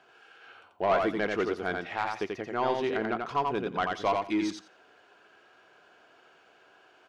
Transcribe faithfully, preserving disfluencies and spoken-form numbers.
While I think Metro is a fantastic technology, I'm not confident that Microsoft is